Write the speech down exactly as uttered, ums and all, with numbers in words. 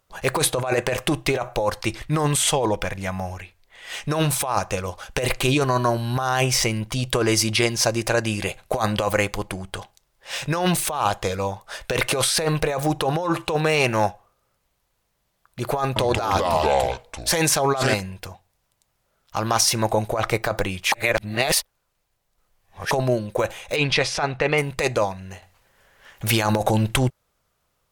E questo vale per tutti i rapporti, non solo per gli amori. Non fatelo, perché io non ho mai sentito l'esigenza di tradire quando avrei potuto. Non fatelo, perché ho sempre avuto molto meno di quanto ho dato, senza un lamento. Al massimo con qualche capriccio. Comunque, e incessantemente donne. Vi amo con tutto